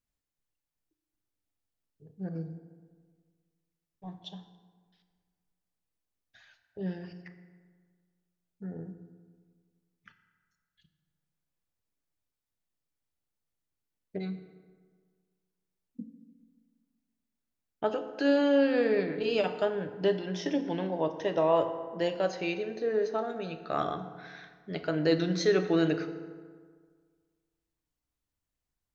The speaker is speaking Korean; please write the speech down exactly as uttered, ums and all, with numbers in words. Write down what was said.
음, 맞아. 음, 음, 네. 가족들이 약간 내 눈치를 보는 것 같아. 나, 내가 제일 힘들 사람이니까. 약간 내 눈치를 보는 그